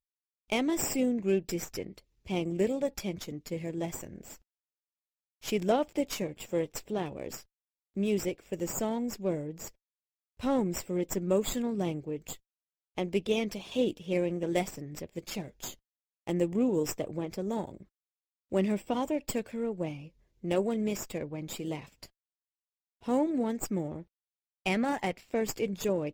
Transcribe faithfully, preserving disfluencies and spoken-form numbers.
Emma soon grew distant, paying little attention to her lessons. She loved the church for its flowers, music for the song's words, poems for its emotional language, and began to hate hearing the lessons of the church and the rules that went along. When her father took her away, no one missed her when she left. Home once more, Emma at first enjoyed